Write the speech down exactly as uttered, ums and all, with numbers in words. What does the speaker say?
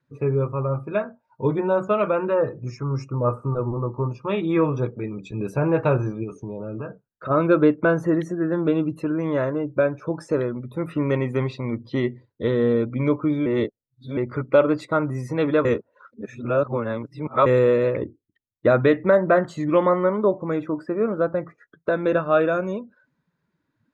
seviyor falan filan. O günden sonra ben de düşünmüştüm aslında bunu konuşmayı. İyi olacak benim için de. Sen ne tarz izliyorsun genelde? Kanka Batman serisi dedim beni bitirdin yani. Ben çok severim. Bütün filmlerini izlemişimdir ki e, bin dokuz yüz kırklarda çıkan dizisine bile şuralar oynamışım. E, ya Batman ben çizgi romanlarını da okumayı çok seviyorum. Zaten küçüklükten beri hayranıyım.